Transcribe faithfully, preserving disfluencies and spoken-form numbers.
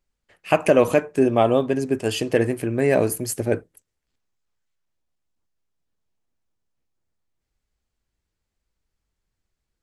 حتى لو خدت معلومات بنسبة عشرين تلاتين في المية او استفدت.